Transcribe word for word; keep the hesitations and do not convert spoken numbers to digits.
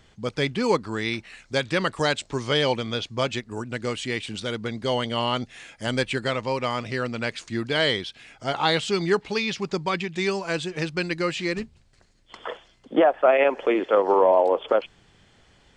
But they do agree that Democrats prevailed in this budget negotiations that have been going on and that you're going to vote on here in the next few days. Uh, I assume you're pleased with the budget deal as it has been negotiated? Yes, I am pleased overall, especially